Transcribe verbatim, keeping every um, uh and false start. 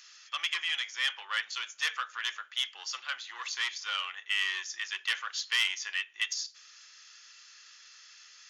Let me give you an example, right? And so it's different for different people. Sometimes your safe zone is is a different space, and it, it's